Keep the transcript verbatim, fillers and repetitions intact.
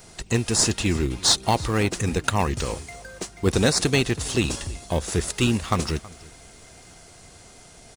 intercity routes operate in the corridor with an estimated fleet of fifteen hundred.